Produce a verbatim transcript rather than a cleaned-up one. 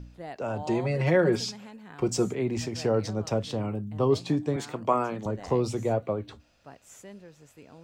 uh, Damian Harris puts up eighty-six yards and a touchdown, and those two things combined like close the gap by like